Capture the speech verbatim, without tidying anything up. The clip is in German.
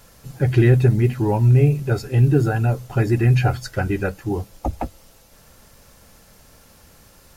erklärte Mitt Romney das Ende seiner Präsidentschaftskandidatur.